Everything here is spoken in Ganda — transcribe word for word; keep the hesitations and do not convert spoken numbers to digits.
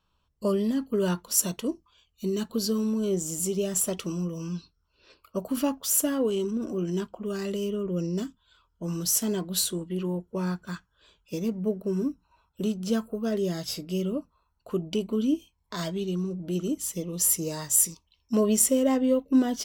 Olunaku lwakusatu ennaku z'omwezi ziri asatu mu lumu. Okuva ku ssaawa emu olunaku lwa leero lwonna omusana gusuubirwa okwaka era ebbugumu lijja kuba lya kigero ku diguli abiri mu bbiri Selusiyasi. Mu biseera by'okumakya